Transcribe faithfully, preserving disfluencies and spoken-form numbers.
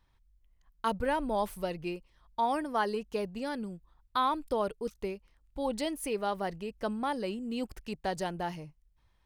Abramoff ਵਰਗੇ ਆਉਣ ਵਾਲੇ ਕੈਦੀਆਂ ਨੂੰ ਆਮ ਤੌਰ ਉੱਤੇ ਭੋਜਨ ਸੇਵਾ ਵਰਗੇ ਕੰਮਾਂ ਲਈ ਨਿਯੁਕਤ ਕੀਤਾ ਜਾਂਦਾ ਹੈ।